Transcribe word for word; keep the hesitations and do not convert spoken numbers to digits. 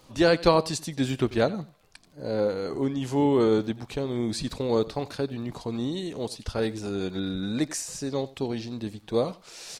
directeur artistique des Utopiales. Euh, au niveau euh, des bouquins, nous citerons euh, Tancred, une Uchronie. On citera ex- l'excellente Origine des Victoires.